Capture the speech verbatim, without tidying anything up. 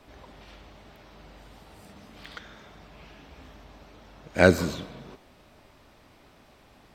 As